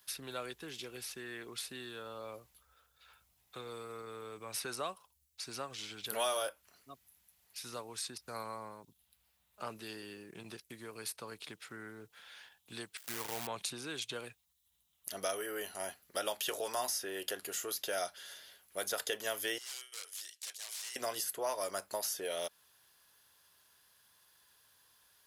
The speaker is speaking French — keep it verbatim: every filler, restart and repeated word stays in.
Similarité, je dirais, c'est aussi euh, euh, ben César. César, je, je Ouais, dirais. ouais. César aussi, c'est un, un des, une des figures historiques les plus, les plus romantisées, je dirais. Ah bah oui, oui, ouais. Bah, l'Empire romain, c'est quelque chose qui a, on va dire, qui a bien veillé, qui a bien veillé dans l'histoire. Euh, Maintenant, c'est euh,